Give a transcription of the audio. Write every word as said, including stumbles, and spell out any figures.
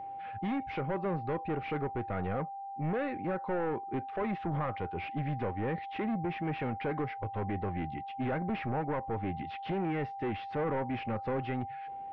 I przechodząc do pierwszego pytania, my jako Twoi słuchacze też i widzowie chcielibyśmy się czegoś o Tobie dowiedzieć. I jakbyś mogła powiedzieć, kim jesteś, co robisz na co dzień,